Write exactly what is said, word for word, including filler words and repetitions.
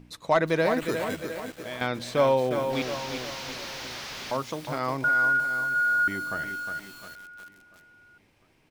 It's quite a bit of interest. And so we Marshalltown, Ukraine.